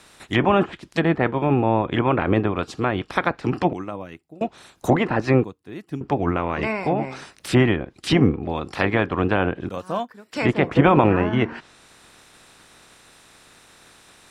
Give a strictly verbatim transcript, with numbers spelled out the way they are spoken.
일본 음식들이 대부분 뭐 일본 라면도 그렇지만 이 파가 듬뿍 올라와 있고 고기 다진 것들이 듬뿍 올라와 있고 네, 네. 길, 김, 뭐 달걀 노른자를 넣어서 아, 이렇게 비벼 먹는 이